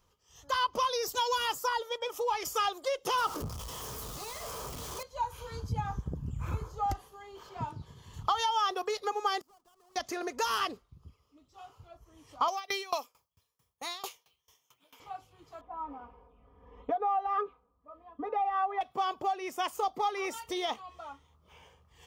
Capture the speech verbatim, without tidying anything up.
The police no want to solve it before I solve. Get up! We just reach ya. We just reach ya. How you want to beat me mama in front of me till me gone? We just just reach ya. How are you? Eh? We just reach ya, Tana. You know long? Me there wait for police. I saw police here.